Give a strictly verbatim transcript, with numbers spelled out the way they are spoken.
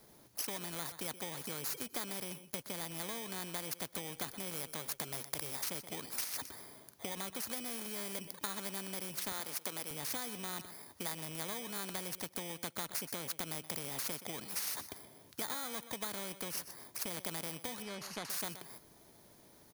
Suomenlahti ja Pohjois-Itämeri, etelän ja lounaan välistä tuulta neljätoista metriä sekunnissa. Huomautus veneilijöille: Ahvenanmeri, Saaristomeri ja Saimaa, lännen ja lounaan välistä tuulta kaksitoista metriä sekunnissa. Ja aallokkovaroitus Selkämeren pohjoisosassa